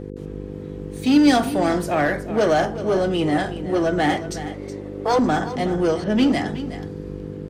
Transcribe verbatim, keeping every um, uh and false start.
Female forms are Willa, Wilhelmina, Willamette, Wilma, and Wilhelmina.